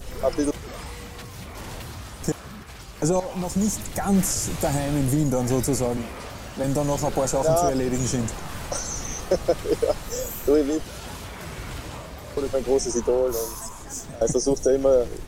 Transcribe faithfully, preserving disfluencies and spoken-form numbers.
Also noch nicht ganz daheim in Wien dann sozusagen, wenn da noch ein paar Sachen ja. zu erledigen sind. Ja, du, ich bin mein großes Idol und ich versuche da immer